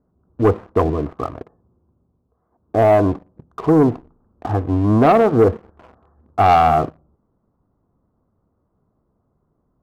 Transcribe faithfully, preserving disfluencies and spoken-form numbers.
was stolen from it. And Queens has none of this uh,